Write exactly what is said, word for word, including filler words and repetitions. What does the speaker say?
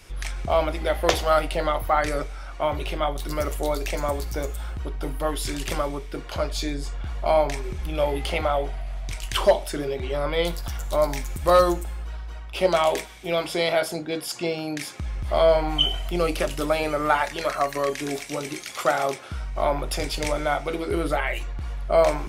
Um, I think that first round he came out fire. Um, he came out with the metaphors. He came out with the with the verses. He came out with the punches. Um, you know, he came out talk to the nigga. You know what I mean? Um, Verb came out. You know what I'm saying? Had some good schemes. Um, you know, he kept delaying a lot. You know how Verb do, want to get the crowd um, attention and whatnot. But it was it was alright. Um,